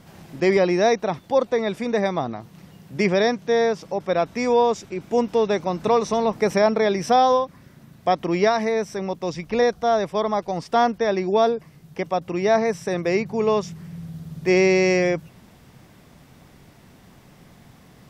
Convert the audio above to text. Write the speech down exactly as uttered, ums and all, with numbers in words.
de Vialidad y Transporte en el fin de semana. Diferentes operativos y puntos de control son los que se han realizado, patrullajes en motocicleta de forma constante, al igual que patrullajes en vehículos de